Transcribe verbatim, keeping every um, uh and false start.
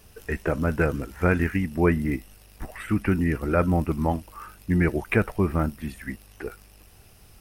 est à Madame Valérie Boyer, pour soutenir l'amendement numéro quatre-vingt-dix-huit.